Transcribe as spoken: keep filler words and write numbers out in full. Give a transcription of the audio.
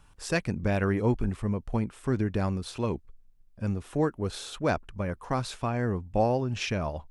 Second battery opened from a point further down the slope, and the fort was swept by a crossfire of ball and shell.